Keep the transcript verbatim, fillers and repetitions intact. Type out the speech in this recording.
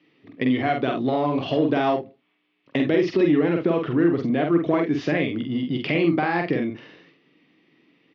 and you have that long holdout, and basically your N F L career was never quite the same. You, you came back and